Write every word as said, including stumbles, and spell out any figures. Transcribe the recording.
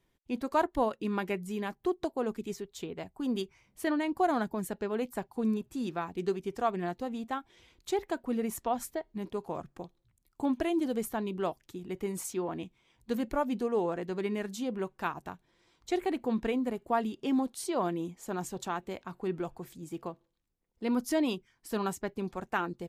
Il tuo corpo immagazzina tutto quello che ti succede, quindi se non hai ancora una consapevolezza cognitiva di dove ti trovi nella tua vita, cerca quelle risposte nel tuo corpo. Comprendi dove stanno i blocchi, le tensioni, dove provi dolore, dove l'energia è bloccata. Cerca di comprendere quali emozioni sono associate a quel blocco fisico. Le emozioni sono un aspetto importante